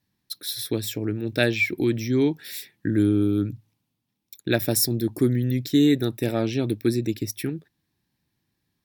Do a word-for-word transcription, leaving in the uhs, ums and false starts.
que ce soit sur le montage audio, le, la façon de communiquer, d'interagir, de poser des questions.